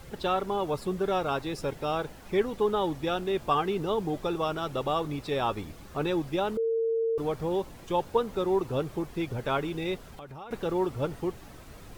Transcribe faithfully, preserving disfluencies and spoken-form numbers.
ચારમાં વસુંધરા રાજે સરકાર ખેડૂતોના ઉદ્યાનને પાણી ન મોકલવાના દબાવ નીચે આવી અને ઉદ્યાન પુરવઠો ચોપન કરોડ ઘનફૂટથી ઘટાડીને અઢાર કરોડ ઘનફૂટ